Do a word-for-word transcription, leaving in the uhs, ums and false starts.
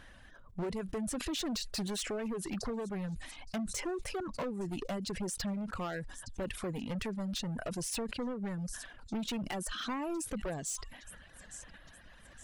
would have been sufficient to destroy his equilibrium and tilt him over the edge of his tiny car, but for the intervention of a circular rim reaching as high as the breast.